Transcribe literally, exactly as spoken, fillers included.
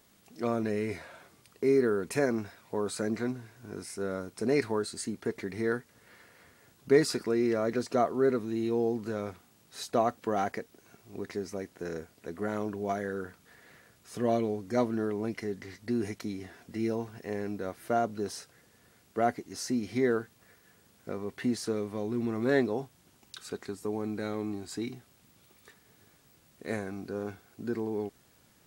on a eight or a ten horse engine. It's, uh, it's an eight horse you see pictured here. Basically, I just got rid of the old uh, stock bracket, which is like the, the ground wire throttle governor linkage doohickey deal, and uh, fabbed this bracket you see here of a piece of aluminum angle, such as the one down you see, and uh, did a little